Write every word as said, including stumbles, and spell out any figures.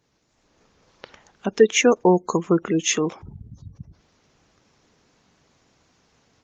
А ты чё окко выключил?